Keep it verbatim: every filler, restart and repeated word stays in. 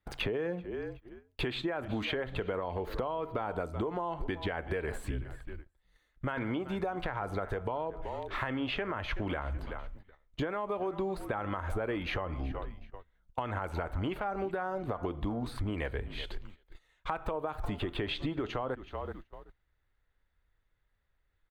که کشتی از بوشهر که به راه افتاد بعد از دو ماه به جده رسید. من می دیدم که حضرت باب همیشه مشغولند. جناب قدوس در محضر ایشان بود. آن حضرت می فرمودند و قدوس می نوشت. حتی وقتی که کشتی دچار